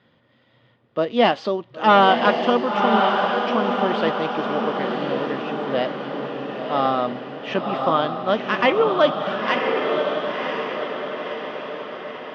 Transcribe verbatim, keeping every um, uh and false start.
But yeah, so uh, October twenty-first, I think, is what we're gonna, you know, we're gonna shoot for that. Um, should be fun. Like I, I really like. I,